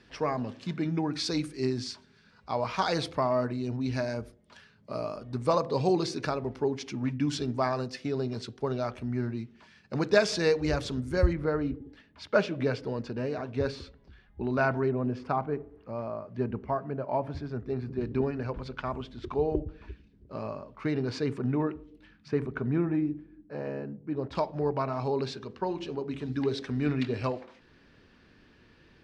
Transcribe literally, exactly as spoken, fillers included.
Trauma. Keeping Newark safe is our highest priority, and we have uh, developed a holistic kind of approach to reducing violence, healing, and supporting our community. And with that said, we have some very, very special guests on today. Our guests will elaborate on this topic, uh, their department, their offices, and things that they're doing to help us accomplish this goal, uh, creating a safer Newark, safer community. And we're going to talk more about our holistic approach and what we can do as community to help